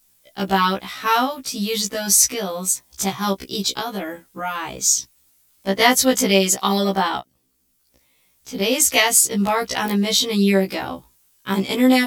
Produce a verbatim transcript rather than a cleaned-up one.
about how to use those skills to help each other rise. But that's what today's all about. Today's guest embarked on a mission a year ago on international